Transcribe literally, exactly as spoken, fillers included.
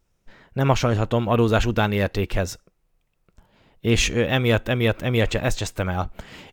nem hasonlíthatom adózás utáni értékhez. És emiatt, emiatt, emiatt ezt csesztem el.